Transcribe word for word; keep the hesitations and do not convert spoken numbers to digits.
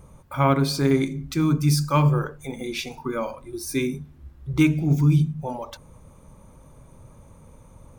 how to say to discover in Haitian Creole. You say découvrir one more time.